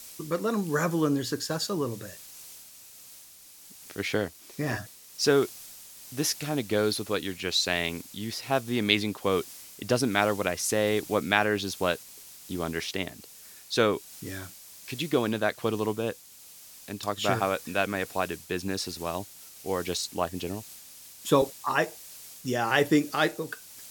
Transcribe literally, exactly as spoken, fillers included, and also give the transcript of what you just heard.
but let them revel in their success a little bit. For sure. Yeah. So this kind of goes with what you're just saying. You have the amazing quote, "It doesn't matter what I say. What matters is what you understand." So yeah, could you go into that quote a little bit and talk about sure. how it, that may apply to business as well, or just life in general? So I, yeah, I think I,